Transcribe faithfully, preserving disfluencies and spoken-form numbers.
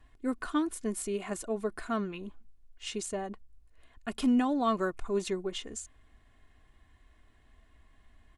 "Your constancy has overcome me," she said. "I can no longer oppose your wishes."